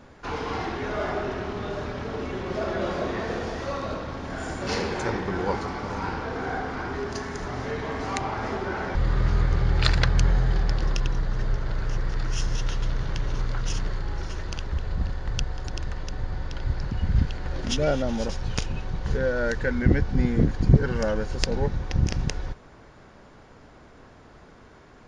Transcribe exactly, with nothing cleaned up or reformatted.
كلب الوطن. لا لا ما رحتش، كلمتني كتير على اساس اروح.